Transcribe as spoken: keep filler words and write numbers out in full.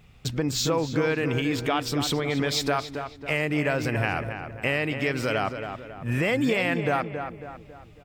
has been so good, and he's got some swing and miss stuff, and he doesn't have it, and he gives it up. Then you end up